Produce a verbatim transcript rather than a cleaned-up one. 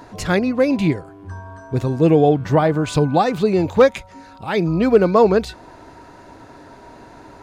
tiny reindeer. With a little old driver so lively and quick, I knew in a moment